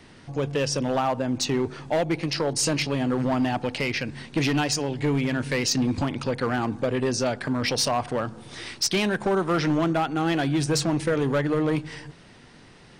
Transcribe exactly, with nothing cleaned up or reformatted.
with this and allow them to all be controlled centrally under one application. Gives you a nice little G U I interface and you can point and click around, but it is uh, commercial software. Scan Recorder version one point nine, I use this one fairly regularly.